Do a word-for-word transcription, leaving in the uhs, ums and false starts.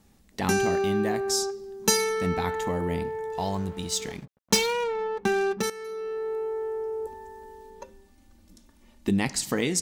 down to our index, then back to our ring, all on the B string. The next phrase